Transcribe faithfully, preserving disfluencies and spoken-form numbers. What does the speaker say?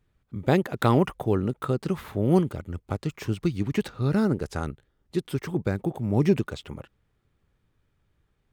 Bank account کھولنہٕ خٲطرٕ phone کرنہٕ پتہٕ چھس بہٕ یہ وچھتھ حیران گژھان ز ژٕ چھکھ بینکک موجودٕ کسٹمر۔